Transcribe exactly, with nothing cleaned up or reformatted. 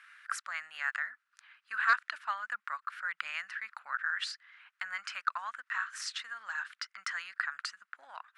explained the other. You have to follow the brook for a day and three quarters, and then take all the paths to the left until you come to the pool.